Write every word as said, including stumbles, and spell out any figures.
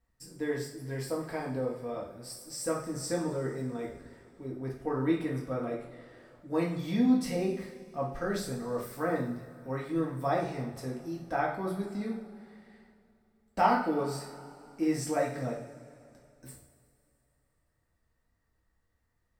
there's there's some kind of uh, something similar in like with, with Puerto Ricans, but like when you take a person or a friend or you invite him to eat tacos with you, tacos is like a